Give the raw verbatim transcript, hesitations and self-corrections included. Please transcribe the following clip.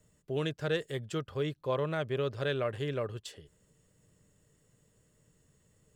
ପୁଣିଥରେ ଏକଜୁଟ୍ ହୋଇ କରୋନା ବିରୋଧରେ ଲଢ଼େଇ ଲଢ଼ୁଛି ।